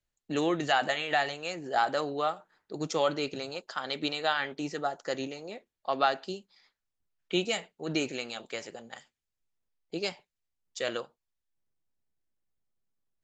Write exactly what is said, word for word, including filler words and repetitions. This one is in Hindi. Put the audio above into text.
लोड ज्यादा नहीं डालेंगे, ज्यादा हुआ तो कुछ और देख लेंगे, खाने पीने का आंटी से बात कर ही लेंगे, और बाकी ठीक है वो देख लेंगे अब कैसे करना है। ठीक है, चलो।